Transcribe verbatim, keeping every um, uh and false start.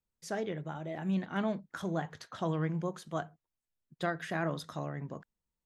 excited about it. I mean, I don't collect coloring books, but Dark Shadows coloring book